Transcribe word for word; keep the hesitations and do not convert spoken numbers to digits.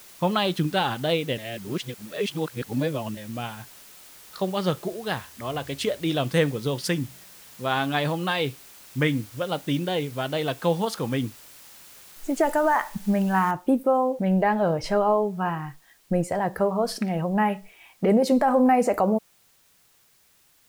Hôm nay chúng ta ở đây để đối những ích của mấy bọn này mà không bao giờ cũ cả. Đó là cái chuyện đi làm thêm của du học sinh. Và ngày hôm nay mình vẫn là Tín đây, và đây là co-host của mình. Xin chào các bạn, mình là Pivo, mình đang ở châu Âu và mình sẽ là co-host ngày hôm nay. Đến với chúng ta hôm nay sẽ có một